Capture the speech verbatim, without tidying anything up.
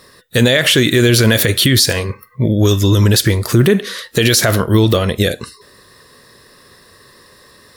And they actually, there's an F A Q saying, will the Luminous be included? They just haven't ruled on it yet.